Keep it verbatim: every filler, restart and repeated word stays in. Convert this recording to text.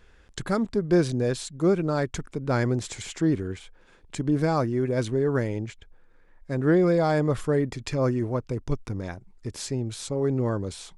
To come to business, Good and I took the diamonds to Streeter's, to be valued as we arranged, and really I am afraid to tell you what they put them at. It seems so enormous.